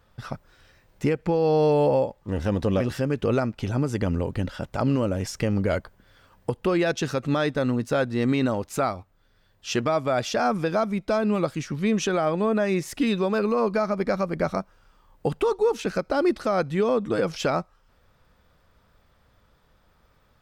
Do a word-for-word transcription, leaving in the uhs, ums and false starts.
תהיה פה מלחמת עולם. מלחמת עולם, כי למה זה גם לא הוגן? חתמנו על ההסכם גג. אותו יד שחתמה איתנו מצד ימין האוצר, שבא ועשב ורב איתנו על החישובים של הארנונה העסקית, ואומר לא, ככה וככה וככה. אותו גוף שחתם איתך הדיוד לא יבשה,